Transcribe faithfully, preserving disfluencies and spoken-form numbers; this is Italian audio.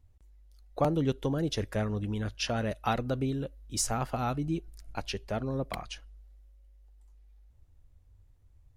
Quando gli Ottomani cercarono di minacciare Ardabil, i safavidi accettarono la pace.